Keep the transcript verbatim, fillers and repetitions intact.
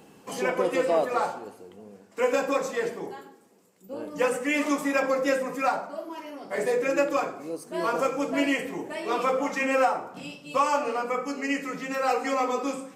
Și raportezi un filat. Trădător și ești tu. El scrie tu să-i raportezi un filat. Ăsta e trădător. L-am făcut ministru, l-am făcut general. Doamne, l-am făcut ministru general, eu l-am adus